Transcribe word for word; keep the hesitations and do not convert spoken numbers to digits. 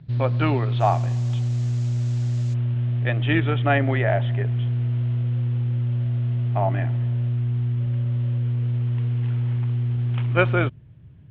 but doers of it. In Jesus' name we ask it. Amen. This is